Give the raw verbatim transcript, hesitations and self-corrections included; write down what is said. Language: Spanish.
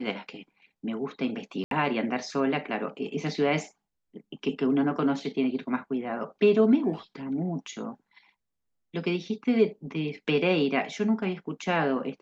de las que me gusta investigar y andar sola, claro, que esas ciudades que, que uno no conoce tiene que ir con más cuidado. Pero me gusta mucho lo que dijiste de, de Pereira. Yo nunca había escuchado esta